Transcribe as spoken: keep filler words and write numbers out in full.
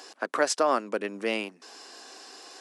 I pressed on, but in vain.